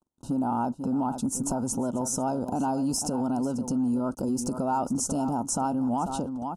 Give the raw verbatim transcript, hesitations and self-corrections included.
You know, I've been watching since I was little, so I, and I used to, when I lived in New York, I used to go out and stand outside and watch it.